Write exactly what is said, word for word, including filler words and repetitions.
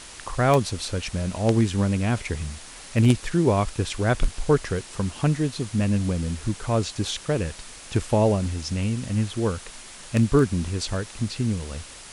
crowds of such men always running after him, and he threw off this rapid portrait from hundreds of men and women who caused discredit to fall on his name and his work, and burdened his heart continually.